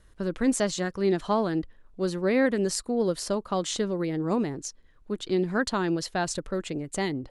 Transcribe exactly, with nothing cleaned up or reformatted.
but the Princess Jacqueline of Holland was reared in the school of so-called chivalry and romance, which in her time was fast approaching its end.